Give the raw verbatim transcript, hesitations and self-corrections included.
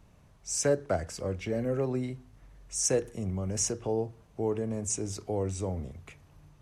Setbacks are generally set in municipal ordinances or zoning.